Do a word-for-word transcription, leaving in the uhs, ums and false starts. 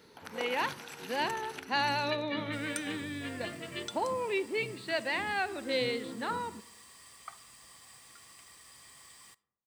The Paul, all he thinks about is knob.